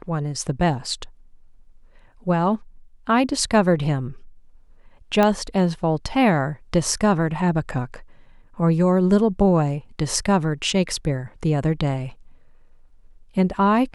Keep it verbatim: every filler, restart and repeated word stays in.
one is the best. Well, I discovered him, just as Voltaire discovered Habakkuk, or your little boy discovered Shakespeare the other day. And I